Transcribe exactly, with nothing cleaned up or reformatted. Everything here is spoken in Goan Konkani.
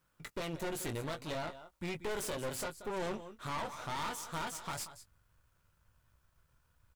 पॅन्थर सिनेमांतल्या पीटर सेलर्साक पळोवन हांव हास हास हास